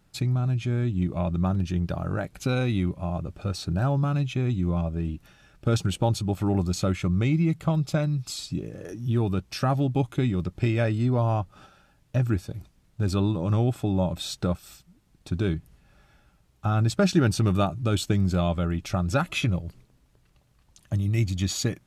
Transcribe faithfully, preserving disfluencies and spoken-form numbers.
manager, you are the managing director, you are the personnel manager, you are the person responsible for all of the social media content, you're the travel booker, you're the P A, you are everything. There's a, an awful lot of stuff to do. And especially when some of that those things are very transactional and you need to just sit